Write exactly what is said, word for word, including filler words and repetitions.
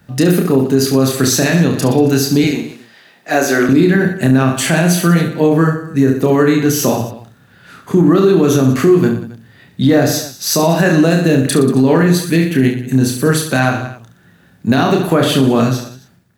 difficult this was for Samuel to hold this meeting as their leader and now transferring over the authority to Saul, who really was unproven. Yes, Saul had led them to a glorious victory in his first battle. Now the question was,